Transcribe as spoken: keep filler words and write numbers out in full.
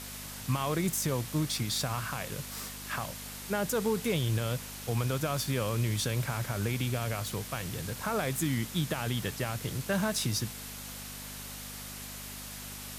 Maurizio Gucci 杀害了。好，那这部电影呢，我们都知道是由女神卡卡 Lady Gaga 所扮演的。她来自于意大利的家庭，但她其实